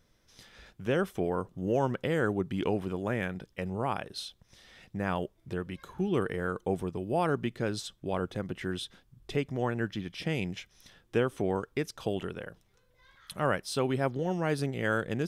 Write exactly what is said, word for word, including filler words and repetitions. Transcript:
Therefore, warm air would be over the land and rise. Now, there'd be cooler air over the water because water temperatures take more energy to change. Therefore, it's colder there. All right, so we have warm rising air, and this